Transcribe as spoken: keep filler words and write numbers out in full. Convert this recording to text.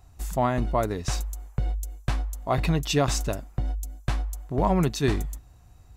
fine by this. I can adjust that. But what I want to do